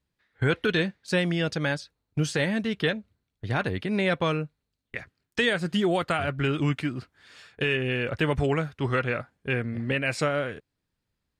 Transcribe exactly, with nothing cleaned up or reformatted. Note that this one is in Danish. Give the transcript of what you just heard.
Hørte du det, sagde Mira til Mads. Nu sagde han det igen, og jeg er da ikke en nærbolle. Ja, det er altså de ord, der er blevet udgivet. Øh, og det var Pola, du hørte her. Øh, men altså,